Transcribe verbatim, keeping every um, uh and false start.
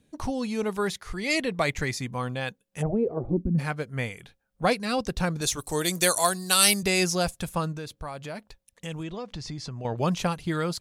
cool universe created by Tracy Barnett, and we are hoping to have it made. Right now, at the time of this recording, there are nine days left to fund this project, and we'd love to see some more one-shot heroes